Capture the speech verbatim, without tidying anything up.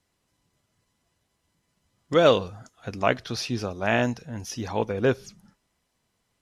Well, I'd like to see their land and see how they live.